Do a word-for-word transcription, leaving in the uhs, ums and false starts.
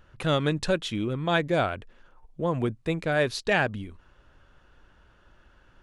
come and touch you, and my God, one would think I have stabbed you.